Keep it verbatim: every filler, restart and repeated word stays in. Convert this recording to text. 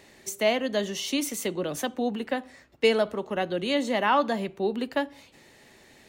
Ministério da Justiça e Segurança Pública, pela Procuradoria-Geral da República